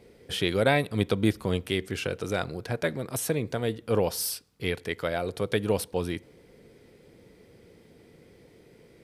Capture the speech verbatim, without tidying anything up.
arány, amit a Bitcoin képviselt az elmúlt hetekben, az szerintem egy rossz értékajánlat volt, egy rossz pozíció.